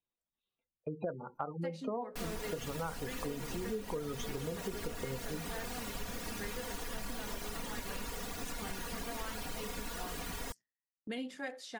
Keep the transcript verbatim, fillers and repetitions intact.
El tema, argumento, personajes coinciden con los elementos que conocen. Many tricks shall